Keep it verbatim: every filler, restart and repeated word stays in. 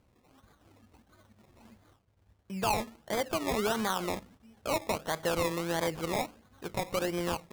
Да, это моя мама. Это, которая меня родила и которая меня